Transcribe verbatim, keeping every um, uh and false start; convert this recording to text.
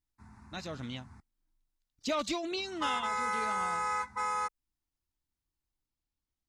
那叫什么呀？叫救命啊！就这样啊。